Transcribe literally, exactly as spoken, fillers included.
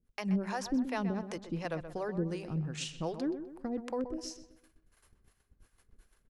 And her husband found out that she had a fleur-de-lis on her shoulder? Cried Porthos.